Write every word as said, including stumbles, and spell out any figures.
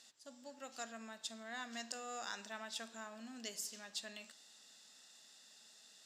सब प्रकार माछ मिले आमे तो आंध्रा माछ खाऊनु देसी माछ नहीं